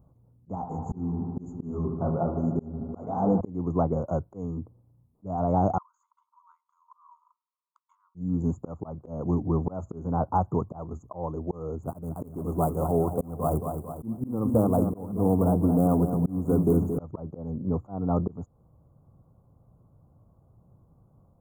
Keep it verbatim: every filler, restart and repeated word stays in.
got into this field. I, I really didn't. Like, I didn't think it was like a, a thing that, like, I, I interviews and stuff like that with, with wrestlers, and I, I thought that was all it was. I didn't think it was like a whole thing of like, like, like you know what I'm saying, like doing what I do now with the news updates and stuff like that, and you know, finding out different